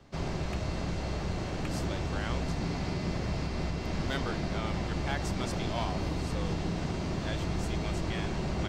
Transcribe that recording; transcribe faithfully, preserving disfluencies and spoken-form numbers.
Select ground. Remember, um, your packs must be off. So as you can see, once again, my